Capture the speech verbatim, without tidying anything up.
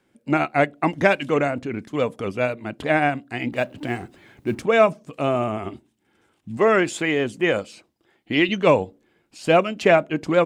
Now, I, I'm got to go down to the twelfth because I my time, I ain't got the time. The twelfth uh, verse says this. Here you go. seventh chapter, twelfth